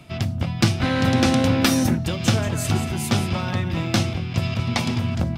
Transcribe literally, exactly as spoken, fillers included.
Don't try to slip this one by me.